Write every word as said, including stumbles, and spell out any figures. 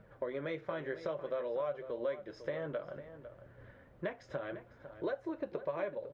or you may find yourself without a logical leg to stand on. Next time, let's look at the Bible